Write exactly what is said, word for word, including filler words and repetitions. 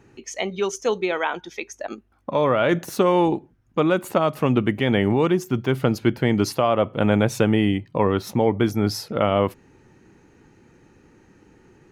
and you'll still be around to fix them. All right. So, but let's start from the beginning. What is the difference between the startup and an S M E or a small business? Uh...